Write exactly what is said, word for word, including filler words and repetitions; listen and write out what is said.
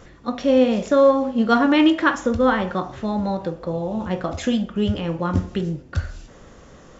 Okay, so you got how many cards to go? I got four more to go. I got three green and one pink.